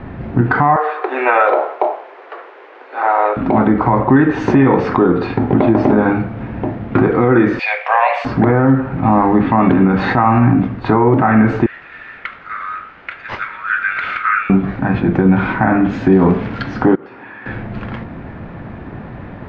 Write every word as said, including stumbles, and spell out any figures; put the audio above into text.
We carved in a uh, what they call Great Seal script, which is uh, the earliest bronze ware uh, we found in the Shang and Zhou dynasty. Actually, the hand sealed script.